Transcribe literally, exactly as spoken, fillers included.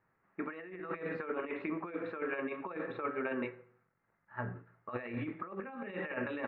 ఇప్పుడు ఏది ఒక ఎపిసోడ్ నెక్స్ట్ ఇంకో ఎపిసోడ్ చూడండి ఇంకో ఎపిసోడ్ చూడండి. ఒక ఈ ప్రోగ్రామ్ రిలేటెడ్ అంటలే